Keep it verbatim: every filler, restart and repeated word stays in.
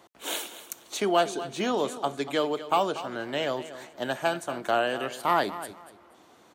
She was jealous of the girl with polish on her nails and a handsome guy at her side.